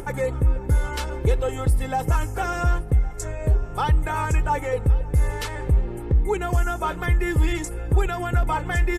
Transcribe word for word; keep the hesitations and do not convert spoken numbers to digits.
again. Get on you still a Santa. Man down it again. We don't want no bad mind disease. We don't want no bad mind disease.